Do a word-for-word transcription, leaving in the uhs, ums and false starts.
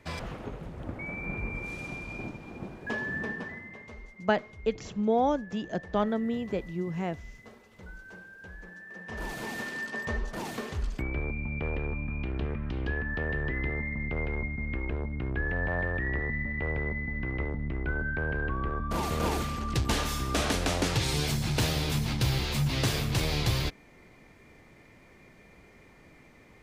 But it's more the autonomy that you have.